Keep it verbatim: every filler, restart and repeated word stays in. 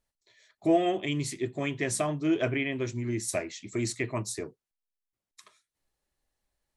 com a, com a intenção de abrir em dois mil e seis, e foi isso que aconteceu.